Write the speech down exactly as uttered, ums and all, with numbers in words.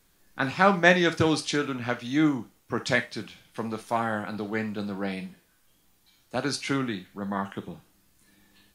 And how many of those children have you protected from the fire and the wind and the rain? That is truly remarkable.